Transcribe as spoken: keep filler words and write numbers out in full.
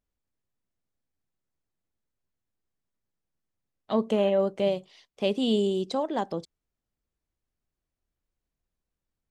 Ok, ok. Thế thì chốt là tổ